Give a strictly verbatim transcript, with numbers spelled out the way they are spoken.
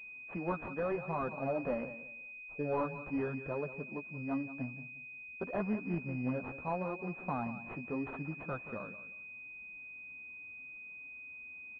He works very hard all day, poor, dear, delicate-looking young thing, but every evening when it's tolerably fine, she goes to the churchyard.